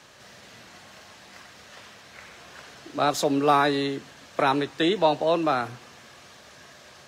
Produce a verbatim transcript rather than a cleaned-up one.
បាទ សុំឡាយ ប្រាំ នាទី បងប្អូន បាទ